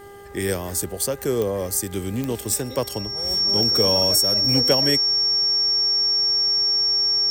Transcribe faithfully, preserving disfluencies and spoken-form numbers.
Et euh, c'est pour ça que euh, c'est devenu notre sainte patronne. Donc euh, ça nous permet